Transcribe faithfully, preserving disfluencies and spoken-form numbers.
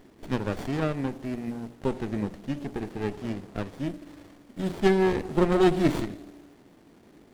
συνεργασία με την τότε Δημοτική και Περιφερειακή Αρχή είχε δρομολογήσει